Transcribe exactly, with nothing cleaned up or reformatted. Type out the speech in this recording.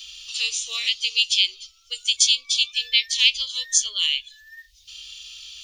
Post-war at the weekend, with the team keeping their title hopes alive.